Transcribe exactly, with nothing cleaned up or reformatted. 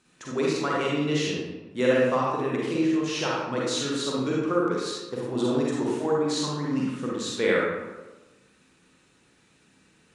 to waste my ammunition, yet I thought that an occasional shot might serve some good purpose if it was only to afford me some relief from despair.